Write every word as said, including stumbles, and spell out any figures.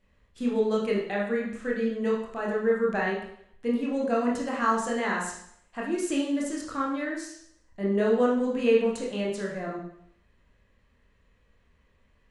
He will look in every pretty nook by the riverbank. Then he will go into the house and ask, "Have you seen Missus Conyers?" And no one will be able to answer him.